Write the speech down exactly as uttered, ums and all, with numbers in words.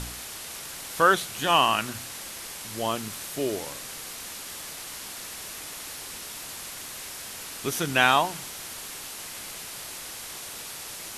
First John one four. Listen now.